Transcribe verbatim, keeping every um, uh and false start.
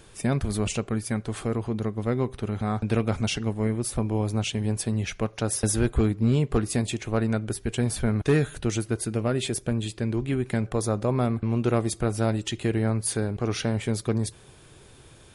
policjantów, zwłaszcza policjantów ruchu drogowego, których na drogach naszego województwa było znacznie więcej niż podczas zwykłych dni. Policjanci czuwali nad bezpieczeństwem tych, którzy zdecydowali się spędzić ten długi weekend poza domem. Mundurowi sprawdzali, czy kierujący poruszają się zgodnie z